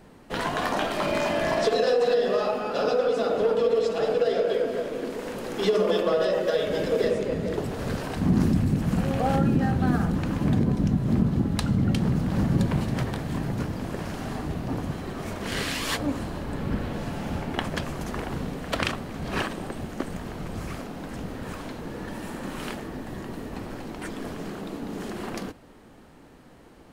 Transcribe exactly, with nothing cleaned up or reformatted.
それではいちレーンは長上さん東京女子体育大学以上のメンバーでだいに組です。